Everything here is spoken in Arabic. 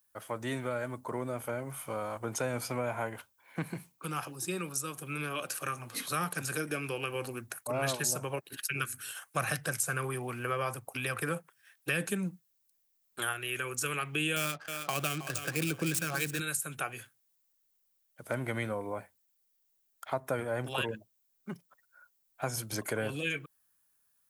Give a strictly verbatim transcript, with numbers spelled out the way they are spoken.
فاضيين بقى ايام الكورونا فاهم، فبنسأل نفسنا بقى اي حاجه. كنا محبوسين وبالظبط بنملى وقت فراغنا، بس بصراحه كان ذكريات جامده والله برضه جدا. اه كناش لسه والله. بقى برضه دخلنا في مرحله ثالث ثانوي واللي ما بعد الكليه وكده. لكن يعني لو اتزمن العب بيا اقعد أعمل- استغل كل سنه الحاجات دي ان انا استمتع بيها. كانت ايام جميله والله، حتى ايام والله كورونا حاسس بذكريات. والله